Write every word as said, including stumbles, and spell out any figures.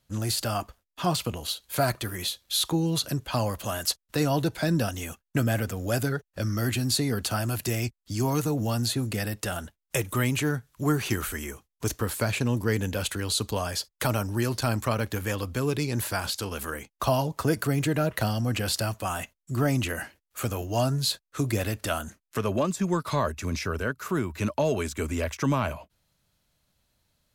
stop. Hospitals, factories, schools, and power plants, they all depend on you. No matter the weather, emergency, or time of day, you're the ones who get it done. At Grainger, we're here for you. With professional-grade industrial supplies, count on real-time product availability and fast delivery. Call, click Grainger dot com, or just stop by. Grainger, for the ones who get it done. For the ones who work hard to ensure their crew can always go the extra mile.